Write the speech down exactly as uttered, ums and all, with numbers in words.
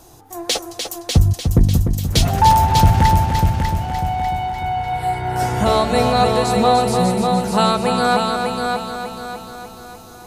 Climbing up this mountain, climbing up.